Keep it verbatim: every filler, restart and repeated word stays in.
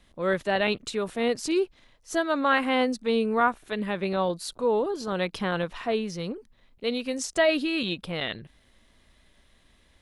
Or if that ain't to your fancy, some of my hands being rough and having old scores on account of hazing, then you can stay here, you can.